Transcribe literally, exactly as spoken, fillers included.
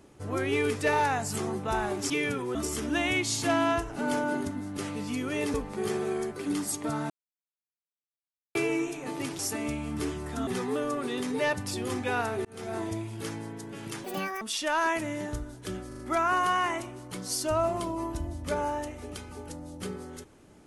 Were you dazzled by this you installation? Did you and Jupiter conspire? I think the same. Come the moon and Neptune got it right. Now I'm shining bright, so bright.